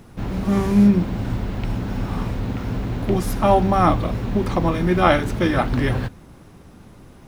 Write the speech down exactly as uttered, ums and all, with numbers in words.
อืมกูเศร้ามากอ่ะกูทำอะไรไม่ได้สักอย่างเดียว